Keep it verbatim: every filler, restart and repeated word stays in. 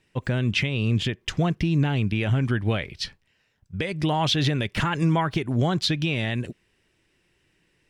unchanged at twenty ninety a hundredweight. Big losses in the cotton market once again.